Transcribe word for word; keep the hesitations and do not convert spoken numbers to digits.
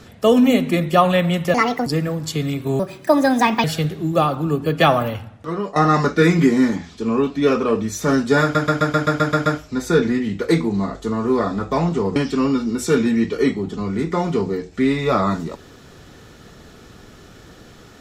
သုံးနှစ်အတွင်းပြောင်းလဲမြင့်တက်ဈေးနှုန်းအခြေအနေကိုကုံစုံဆိုင်ပိုင်ရှင်တူကအခုလိုပြောပြပါတယ်ကျွန်တော်တို့အာနာမသိန်းခင်ကျွန်တော်တို့သိရတော့ဒီစံချမ်းနှစ်ဆယ့်လေးပြည်တအိတ်ကိုမှကျွန်တော်တို့ကနှစ်သောင်းကျော်ကျွန်တော်တို့နှစ်ဆယ့်လေးပြည်တအိတ်ကိုကျွန်တော်လေးသောင်းကျော်ပဲပေးရနေရ